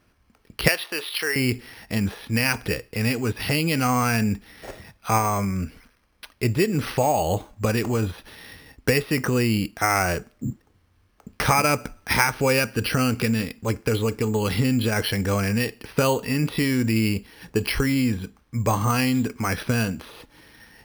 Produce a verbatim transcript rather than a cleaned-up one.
catch this tree and snapped it. And it was hanging on, um, it didn't fall, but it was basically uh, caught up halfway up the trunk, and it like there's like a little hinge action going, and it fell into the the trees behind my fence.